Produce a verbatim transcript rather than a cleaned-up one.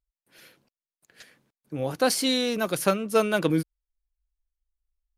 でも私、なんか散々なんかむ